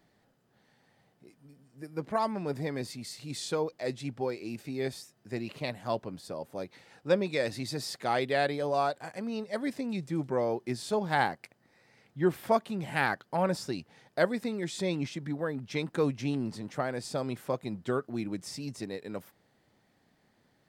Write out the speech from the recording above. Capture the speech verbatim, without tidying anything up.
The, the problem with him is he's he's so edgy boy atheist that he can't help himself. Like, let me guess, he says Sky Daddy a lot. I mean, everything you do, bro, is so hack. You're fucking hack. Honestly, everything you're saying, you should be wearing Jenko jeans and trying to sell me fucking dirt weed with seeds in it in a